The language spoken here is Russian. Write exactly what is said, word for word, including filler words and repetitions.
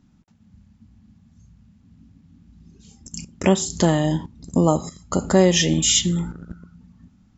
простая love какая женщина